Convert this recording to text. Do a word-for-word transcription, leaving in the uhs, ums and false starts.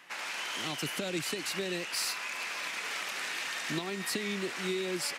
After thirty-six minutes, nineteen years